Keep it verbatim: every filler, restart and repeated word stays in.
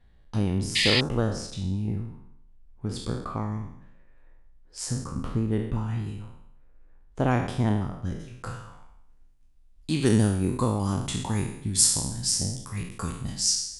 I am so blessed in you, whispered Carl, so completed by you, that I cannot let you go, even though you go on to great usefulness and great goodness.